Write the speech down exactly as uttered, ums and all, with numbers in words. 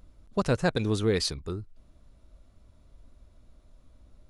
What had happened was very simple.